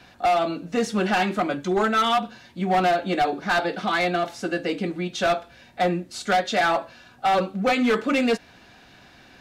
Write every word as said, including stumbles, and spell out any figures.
Um, this would hang from a doorknob. You want to, you know, have it high enough so that they can reach up and stretch out. Um, when you're putting this